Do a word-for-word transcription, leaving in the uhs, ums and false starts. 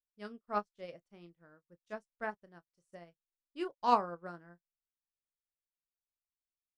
Young Crossjay attained her, with just breath enough to say, "You are a runner!"